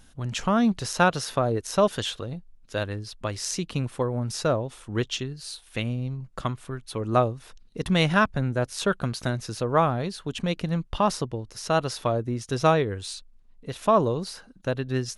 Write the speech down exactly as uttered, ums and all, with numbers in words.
When trying to satisfy it selfishly, that is, by seeking for oneself riches, fame, comforts, or love, it may happen that circumstances arise which make it impossible to satisfy these desires. It follows that it is